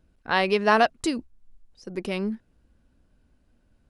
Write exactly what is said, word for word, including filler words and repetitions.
"I give that up too," said the king.